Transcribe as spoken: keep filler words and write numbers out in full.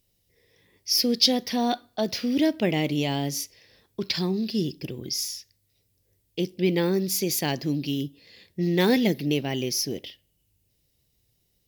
सोचा था अधूरा पड़ा रियाज उठाऊंगी एक रोज़, इत्मीनान से साधूंगी ना लगने वाले सुर।